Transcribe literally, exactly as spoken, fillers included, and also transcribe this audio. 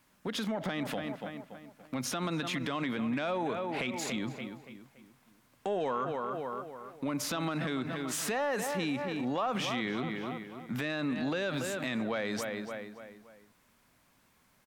Which is more painful? When someone that you don't even know hates you, or when someone who says he loves you then lives in ways